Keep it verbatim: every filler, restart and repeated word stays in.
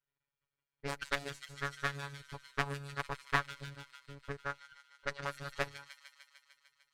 Jak to jest związane z podstawami na podstawie innych, to nie ma znaczenia.